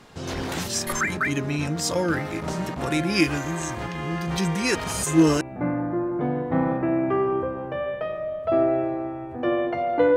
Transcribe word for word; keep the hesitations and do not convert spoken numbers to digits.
It's just creepy to me, I'm sorry. But it is. It just is.